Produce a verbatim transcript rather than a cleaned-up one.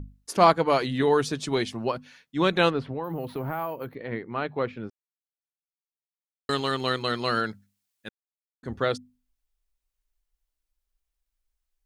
let's talk about your situation. What you went down this wormhole. So how? Okay, my question is: learn, learn, learn, learn, learn, and compress.